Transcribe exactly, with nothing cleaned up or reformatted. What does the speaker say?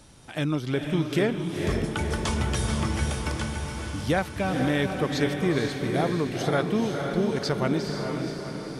Ενός λεπτού και... Γιάφκα με εκτοξευτήρες πυράβλο του στρατού που εξαφανίστηκαν.